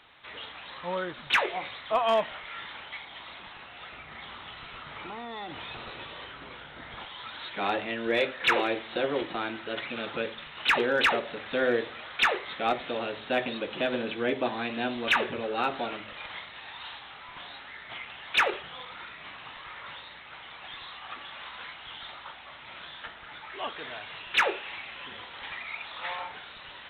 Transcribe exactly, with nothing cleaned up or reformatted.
No worries. Uh-oh. Come on. Scott and Rick collide several times. That's going to put Derek up to third. Scott still has second, but Kevin is right behind them looking to put a lap on him. Look at that.